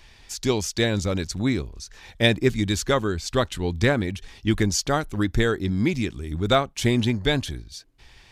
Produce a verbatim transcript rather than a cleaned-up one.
still stands on its wheels, and if you discover structural damage, you can start the repair immediately without changing benches.